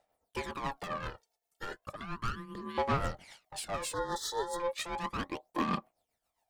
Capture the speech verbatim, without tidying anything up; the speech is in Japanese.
ということだったら、この番組は少々シーズン中だからといって